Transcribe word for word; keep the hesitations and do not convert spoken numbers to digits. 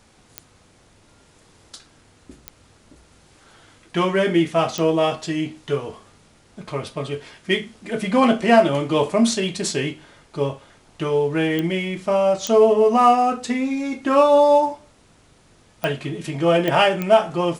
Do, re, mi, fa, sol, la, ti, do. It corresponds with. If you, if you go on a piano and go from C to C, go do, re, mi, fa, sol, la, ti, do. And you can, if you can go any higher than that, go